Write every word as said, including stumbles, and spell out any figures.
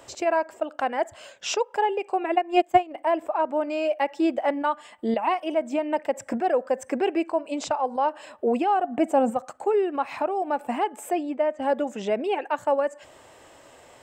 اشتراك في القناه. شكرا لكم على مئتين الف ابوني. اكيد ان العائله ديالنا كتكبر وكتكبر بكم ان شاء الله، ويا ربي ترزق كل محرومه في هاد السيدات هادو في جميع الاخوات